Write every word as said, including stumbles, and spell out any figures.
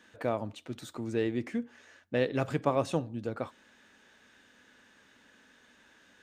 Dakar, un petit peu tout ce que vous avez vécu, mais la préparation du Dakar.